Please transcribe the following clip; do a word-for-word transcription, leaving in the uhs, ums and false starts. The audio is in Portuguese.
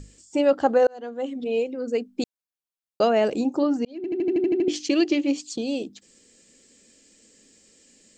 Sim, meu cabelo era vermelho, usei pinto igual ela. Inclusive, o estilo de vestir, tipo,